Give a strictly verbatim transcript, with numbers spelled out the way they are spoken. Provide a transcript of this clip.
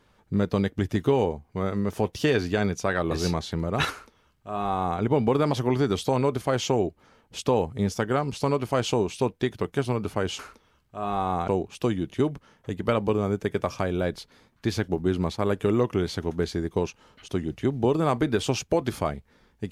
με τον εκπληκτικό, με, με φωτιές Γιάννη Τσάκα μαζί μας σήμερα. Α, λοιπόν, μπορείτε να μας ακολουθείτε στο Notify Show στο Instagram, στο Notify Show στο TikTok και στο Notify Show στο YouTube. Εκεί πέρα μπορείτε να δείτε και τα highlights της εκπομπής μας, αλλά και ολόκληρες εκπομπές ειδικώς στο YouTube. Μπορείτε να μπείτε στο Spotify.